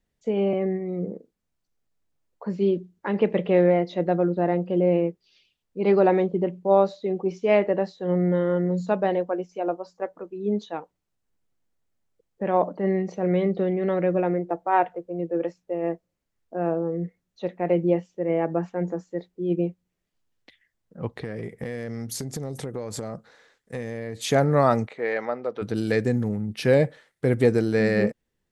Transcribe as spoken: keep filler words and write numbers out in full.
Se, mh, così, anche perché eh, c'è da valutare anche le- i regolamenti del posto in cui siete. Adesso non, non so bene quale sia la vostra provincia, però tendenzialmente ognuno ha un regolamento a parte, quindi dovreste ehm, cercare di essere abbastanza assertivi. Ok, ehm, senti un'altra cosa, eh, ci hanno anche mandato delle denunce per via delle Mhm.